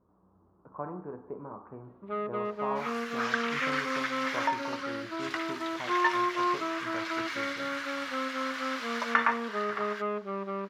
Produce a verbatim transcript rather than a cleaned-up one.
According to the statement of claims, there were files and intermittent procedures to reduce tube type and circuit investigation.